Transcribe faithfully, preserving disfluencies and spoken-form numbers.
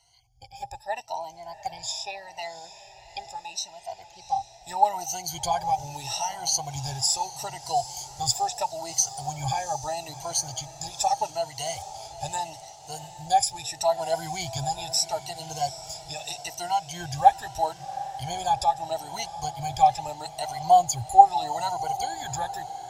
hypocritical and you're not going to share their information with other people. You know, one of the things we talk about when we hire somebody that is so critical those first couple weeks when you hire a brand new person that you, that you talk with them every day. And then the next week you're talking about every week. And then you start getting into that, you know, if they're not your direct report, you maybe not talk to them every week, but you may talk to them every month or quarterly or whatever. But if they're your direct report,